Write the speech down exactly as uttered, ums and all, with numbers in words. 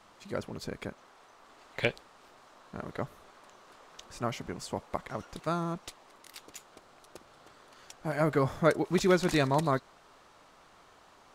if you guys want to take it. Okay. There we go. So now I should be able to swap back out to that. Alright, there we go. Right, which you guys for D M on, Mark?